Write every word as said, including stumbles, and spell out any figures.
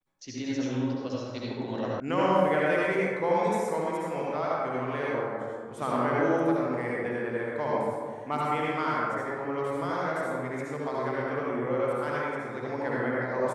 Si tienes algún otro pasatiempo como raro. No, fíjate que cómics, cómics como tal, yo no leo. O sea, no me gusta como que de leer cómics. Más bien mangas, que como los mangas, como que dicen básicamente los libros de los animes, entonces como que me